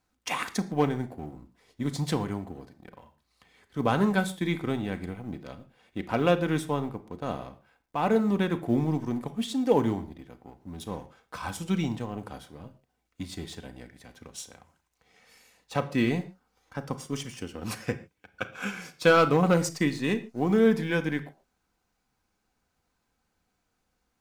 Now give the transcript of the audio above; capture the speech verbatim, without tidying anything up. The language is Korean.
쫙쫙 뽑아내는 고음. 이거 진짜 어려운 거거든요. 그리고 많은 가수들이 그런 이야기를 합니다. 이 발라드를 소화하는 것보다 빠른 노래를 고음으로 부르는 게 훨씬 더 어려운 일이라고 하면서 가수들이 인정하는 가수가 이지엘씨라는 이야기 제가 들었어요. 잡디 카톡 쏘십시오 저한테. 자, 너와 나의 스테이지 오늘 들려드릴